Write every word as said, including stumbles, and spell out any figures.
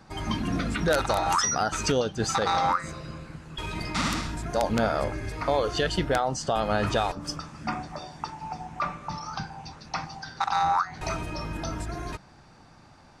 That's awesome. I still like this sequence. Don't know. Oh, she actually bounced on when I jumped.